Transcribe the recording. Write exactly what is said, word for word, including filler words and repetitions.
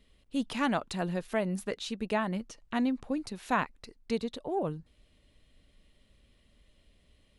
He cannot tell her friends that she began it, and in point of fact did it all.